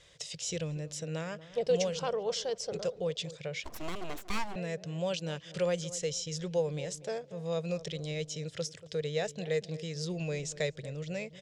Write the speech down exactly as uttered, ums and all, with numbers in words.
Фиксированная цена. Это можно... очень хорошая цена. Это очень хорошая цена. На этом можно проводить сессии из любого места. Во внутренней ай ти-инфраструктуре ясно. Для этого никакие зумы и скайпы не нужны.